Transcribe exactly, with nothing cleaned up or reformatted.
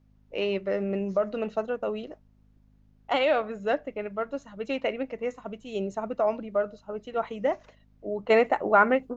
إيه ب- من برضو من فترة طويلة. ايوه بالظبط، كانت برضو صاحبتي تقريبا، كانت هي صاحبتي يعني صاحبة عمري برضو، صاحبتي الوحيدة. وكانت وعملت